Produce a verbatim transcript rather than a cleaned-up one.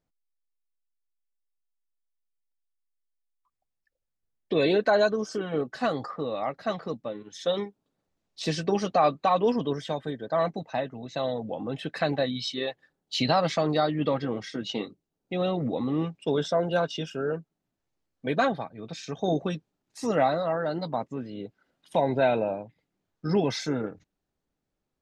对，因为大家都是看客，而看客本身其实都是大大多数都是消费者，当然不排除像我们去看待一些其他的商家遇到这种事情，因为我们作为商家其实没办法，有的时候会自然而然的把自己放在了弱势